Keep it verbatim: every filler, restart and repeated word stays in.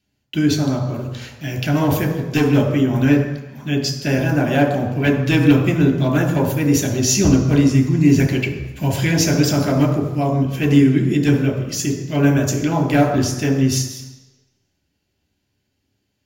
deux cents emplois. Euh, comment on fait pour développer? On a, on a du terrain derrière qu'on pourrait développer, mais le problème, il faut offrir des services. Si on n'a pas les égouts, les aqueducs, il faut offrir un service en commun pour pouvoir faire des rues et développer. C'est problématique. Là, on regarde le système, les